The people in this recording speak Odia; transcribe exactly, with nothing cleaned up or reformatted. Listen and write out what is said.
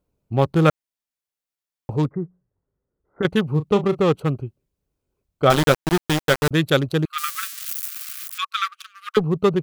ମତେ ଲାଗୁଚି ସେଠି ଭୂତପ୍ରେତ ଅଛନ୍ତି । କାଲି ରାତିରେ ସେଇ ଜାଗା ଦେଇ ଚାଲି ଚାଲି ଗଲାବେଳେ ମତେ ଲାଗୁଚି ମୁଁ ଗୋଟେ ଭୂତ ଦେଖି ।